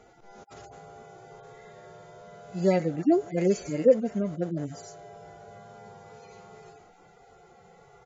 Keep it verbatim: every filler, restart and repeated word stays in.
Я люблю Олеся Олеговну Богонос.